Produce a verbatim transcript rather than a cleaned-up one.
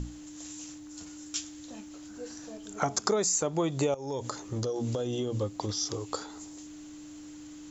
открой с собой диалог долбоеба кусок